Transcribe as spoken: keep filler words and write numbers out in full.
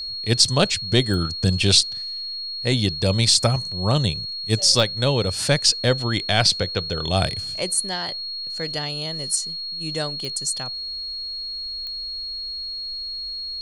It's much bigger than just, hey, you dummy, stop running. It's so, like, no, it affects every aspect of their life. It's not for Diane. It's you don't get to stop